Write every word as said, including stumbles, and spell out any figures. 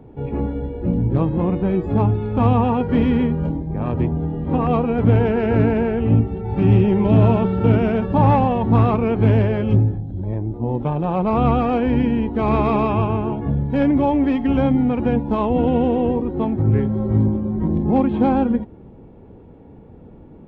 Jag hör dig sakta viska ditt farväl. Vi måste ta farväl. Men på balalaika, en gång vi glömmer dessa år som flytt. Vår kärlek